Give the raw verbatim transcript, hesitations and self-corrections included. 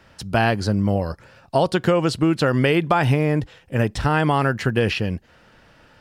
bags, and more. Alta Covas boots are made by hand in a time-honored tradition.